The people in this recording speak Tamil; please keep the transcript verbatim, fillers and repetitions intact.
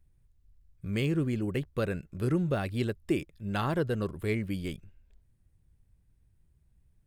மேருவி லுடைப்பரன் விரும்ப அகிலத்தே நாரதனொர் வேள்வியை